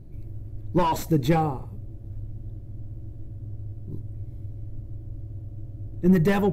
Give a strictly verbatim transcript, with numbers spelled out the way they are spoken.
lost the job. And the devil